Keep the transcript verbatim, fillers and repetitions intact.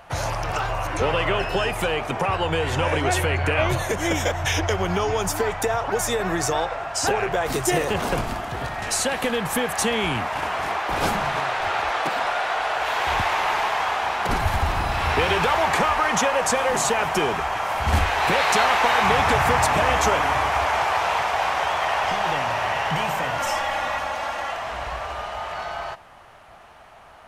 Well, they go play fake. The problem is nobody was faked out. And when no one's faked out, what's the end result? Quarterback gets hit. Second and fifteen. Into double coverage, and it's intercepted. Picked up by Minkah Fitzpatrick. Holding defense.